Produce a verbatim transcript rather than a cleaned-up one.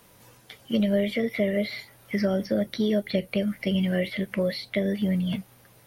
Universal service is also a key objective of the Universal Postal Union.